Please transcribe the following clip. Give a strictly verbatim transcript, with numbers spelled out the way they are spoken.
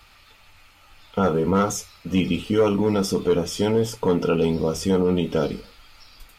Además, dirigió algunas operaciones contra la invasión unitaria.